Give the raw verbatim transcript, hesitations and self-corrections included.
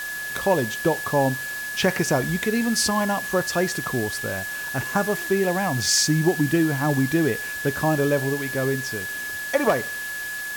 college dot com. Check us out. You can even sign up for a taster course there and have a feel around, see what we do, how we do it, the kind of level that we go into. Anyway,